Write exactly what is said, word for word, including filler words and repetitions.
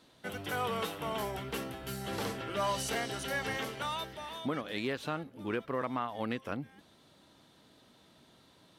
Bueno, egia esan, gure programa honetan,